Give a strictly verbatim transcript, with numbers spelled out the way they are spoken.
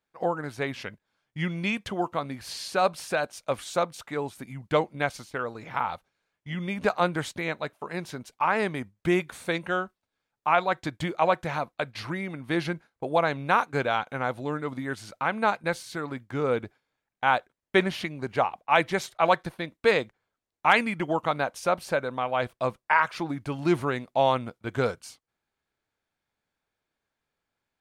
organization, you need to work on these subsets of sub-skills that you don't necessarily have. You need to understand, like, for instance, I am a big thinker. I like to do, I like to have a dream and vision, but what I'm not good at, and I've learned over the years, is I'm not necessarily good at finishing the job. I just, I like to think big. I need to work on that subset in my life of actually delivering on the goods.